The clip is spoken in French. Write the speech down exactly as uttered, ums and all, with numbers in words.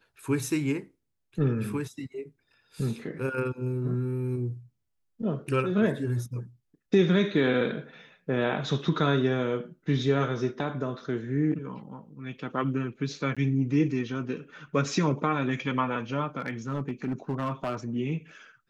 Il faut essayer. Il faut Hmm. essayer. Ok. Euh, Non, c'est voilà, je vrai. dirais ça. C'est vrai que, euh, surtout quand il y a plusieurs étapes d'entrevue, on, on est capable d'un peu se faire une idée déjà de, bon, si on parle avec le manager, par exemple, et que le courant passe bien,